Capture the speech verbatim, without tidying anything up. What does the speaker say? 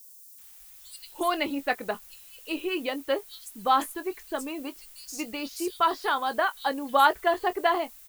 ਹੋ ਨਹੀਂ ਸਕਦਾ! ਇਹ ਯੰਤਰ ਵਾਸਤਵਿਕ ਸਮੇਂ ਵਿੱਚ ਵਿਦੇਸ਼ੀ ਭਾਸ਼ਾਵਾਂ ਦਾ ਅਨੁਵਾਦ ਕਰ ਸਕਦਾ ਹੈ।